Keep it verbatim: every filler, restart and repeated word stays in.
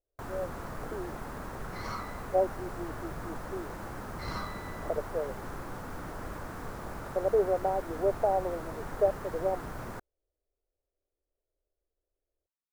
So let me remind you, we're following in the steps of the Roman